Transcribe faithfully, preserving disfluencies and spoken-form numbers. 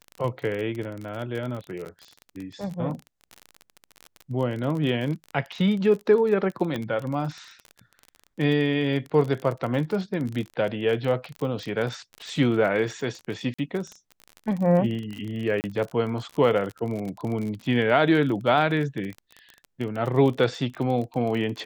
Ok, Granada, León o Rivas. Listo. Ujú. Bueno, bien. Aquí yo te voy a recomendar más eh, por departamentos. Te invitaría yo a que conocieras ciudades específicas Ujú. y, y ahí ya podemos cuadrar como, como un itinerario de lugares, de, de una ruta así como, como bien